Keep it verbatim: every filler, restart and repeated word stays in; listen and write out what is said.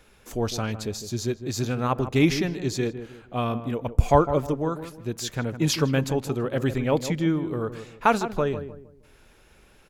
for scientists? Is it is it an obligation? Is it um, you know a part of the work that's kind of instrumental to the everything else you do, or how does it play in?